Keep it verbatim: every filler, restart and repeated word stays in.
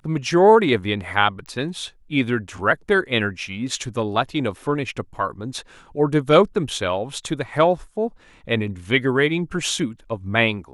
The majority of the inhabitants either direct their energies to the letting of furnished apartments or devote themselves to the healthful and invigorating pursuit of mangling.